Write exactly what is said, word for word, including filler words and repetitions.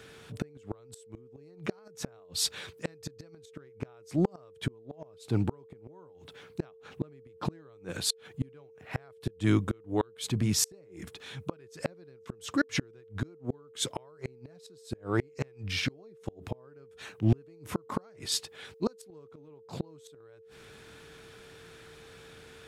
things run smoothly in God's house and to demonstrate God's love to a lost and broken world. Now, let me be clear on this. You don't have to do good works to be saved, but it's evident from Scripture that good works are a necessary and joyful part of living for Christ. Let's look a little closer at